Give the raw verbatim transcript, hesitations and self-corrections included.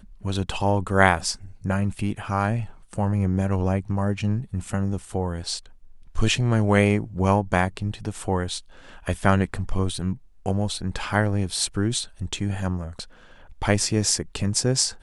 was a tall grass, nine feet high, forming a meadow-like margin in front of the forest. Pushing my way well back into the forest, I found it composed almost entirely of spruce and two hemlocks, Picea sitchensis